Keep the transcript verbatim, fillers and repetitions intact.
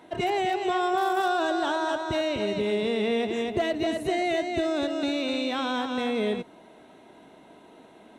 मौला तेरे दर से दुनिया ने